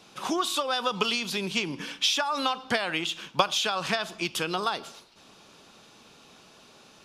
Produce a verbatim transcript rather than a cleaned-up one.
whosoever believes in him shall not perish, but shall have eternal life.